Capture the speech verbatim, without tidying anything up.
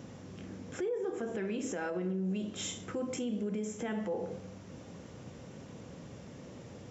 Please look for Theresa when you reach Pu Ti Buddhist Temple.